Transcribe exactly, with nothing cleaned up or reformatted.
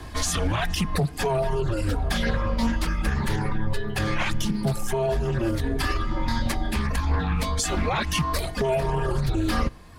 So I keep on falling, I keep on falling, so I keep on falling.